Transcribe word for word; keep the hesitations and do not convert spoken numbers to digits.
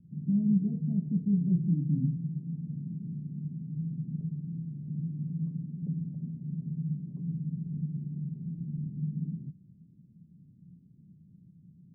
Now we just have to put the sheet in.